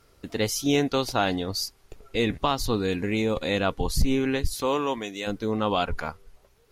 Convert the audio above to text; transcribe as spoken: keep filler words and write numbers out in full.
Hace trescientos años, el paso del río era posible sólo mediante una barca.